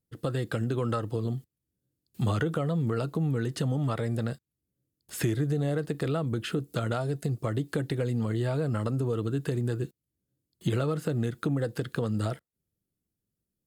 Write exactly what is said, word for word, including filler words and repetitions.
இருப்பதை கண்டு கொண்டார் போலும். மறுகணம் விளக்கும் வெளிச்சமும் மறைந்தன. சிறிது நேரத்துக்கெல்லாம் பிக்ஷு தடாகத்தின் படிக்கட்டுகளின் வழியாக நடந்து வருவது தெரிந்தது. இளவரசர் நிற்கும் இடத்திற்கு வந்தார்.